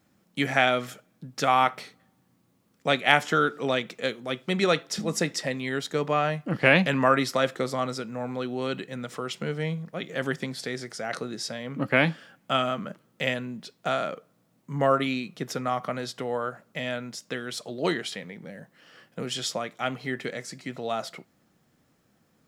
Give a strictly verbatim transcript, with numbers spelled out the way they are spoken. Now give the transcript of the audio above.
you have Doc, like after like uh, like maybe like t- let's say ten years go by, okay, and Marty's life goes on as it normally would in the first movie. Like everything stays exactly the same. Okay, um, and uh, Marty gets a knock on his door, and there's a lawyer standing there. It was just like, I'm here to execute the last